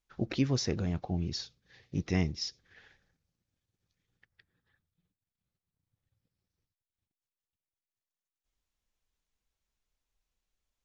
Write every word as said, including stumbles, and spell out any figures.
O que você ganha com isso? Entende?